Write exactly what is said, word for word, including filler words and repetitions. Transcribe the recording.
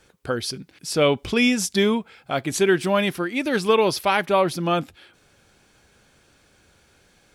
person. So please do uh, consider joining for either as little as five dollars a month